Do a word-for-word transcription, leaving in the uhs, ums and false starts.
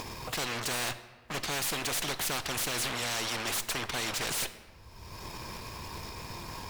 and uh, the person just looks up and says, yeah, you missed two pages.